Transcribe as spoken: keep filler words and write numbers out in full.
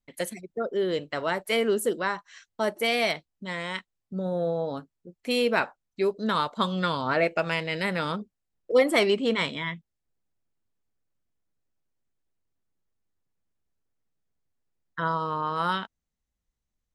อาจจะใช้ตัวอื่นแต่ว่าเจ้รู้สึกว่าพอเจ้นะโมที่แบบยุบหนอพองหนออะไรประมาณนั้นน่ะเนาะอ้วนใช้วิธีไหนอ่ะอ๋อ